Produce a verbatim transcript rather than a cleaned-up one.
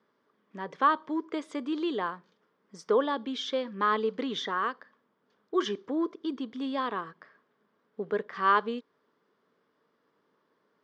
Na dva pute se delila, zdola biše mali brižak, uži put i diblji jarak. U brkavi